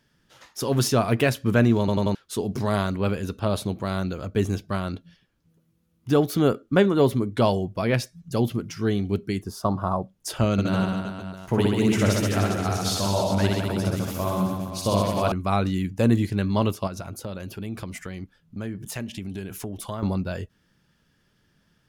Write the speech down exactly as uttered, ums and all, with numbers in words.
So obviously, I guess with anyone on, on sort of brand, whether it is a personal brand, a business brand, the ultimate, maybe not the ultimate goal, but I guess the ultimate dream would be to somehow turn uh, probably interesting at the start, making content for fun, start providing value. Then if you can then monetize that and turn it into an income stream, maybe potentially even doing it full time one day.